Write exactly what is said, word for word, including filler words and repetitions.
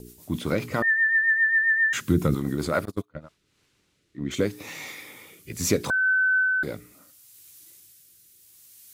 gut zurechtkam, spürt dann so eine gewisse Eifersucht, keine Ahnung, irgendwie schlecht. Jetzt ist ja trotzdem.